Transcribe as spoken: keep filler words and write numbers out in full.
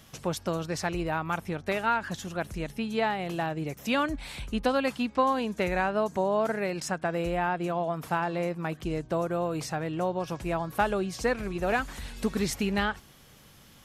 Puestos de salida Marcio Ortega, Jesús García Ercilla en la dirección y todo el equipo integrado por Elsa Tadea, Diego González, Maiki de Toro, Isabel Lobo, Sofía Gonzalo y servidora, tu Cristina